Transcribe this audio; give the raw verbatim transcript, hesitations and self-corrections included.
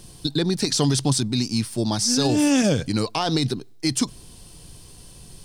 let me take some responsibility for myself. Yeah. You know, I made them. It took